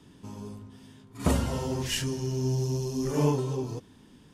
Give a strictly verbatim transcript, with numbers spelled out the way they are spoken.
شورو